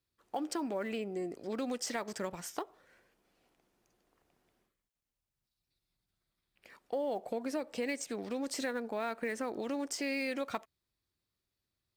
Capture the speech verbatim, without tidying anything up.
엄청 멀리 있는 우르무치라고 들어봤어? 어, 거기서 걔네 집이 우르무치라는 거야. 그래서 우르무치로 갑,